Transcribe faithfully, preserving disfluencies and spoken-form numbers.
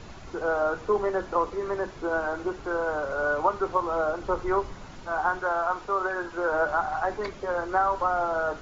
uh, two minutes or three minutes uh, in this uh, uh, wonderful uh, interview. Uh, and uh, I'm sure there is, uh, I think uh, now uh,